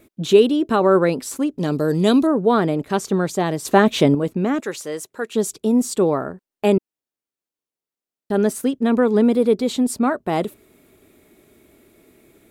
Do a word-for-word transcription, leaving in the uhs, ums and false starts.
J D Power ranks Sleep Number number one in customer satisfaction with mattresses purchased in-store. And on the Sleep Number limited edition smart bed